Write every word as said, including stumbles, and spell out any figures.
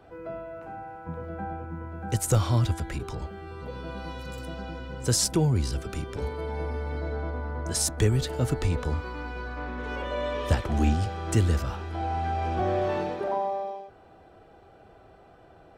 It's the heart of a people, the stories of a people, the spirit of a people that we deliver.